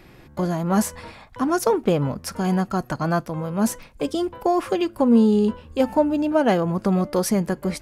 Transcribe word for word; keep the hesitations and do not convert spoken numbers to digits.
ございます。Amazon Pay も使えなかったかなと思います。で、銀行振込やコンビニ払いはもともと選択し